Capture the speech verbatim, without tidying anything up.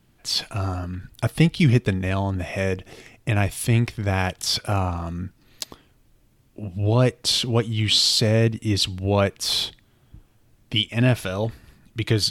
Um, I think you hit the nail on the head. And I think that um, what what you said is what the N F L, because